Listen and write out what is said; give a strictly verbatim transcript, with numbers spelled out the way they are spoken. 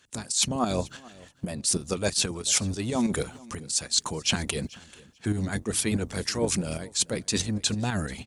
That smile meant that the letter was from the younger Princess Korchagin, whom Agrafena Petrovna expected him to marry.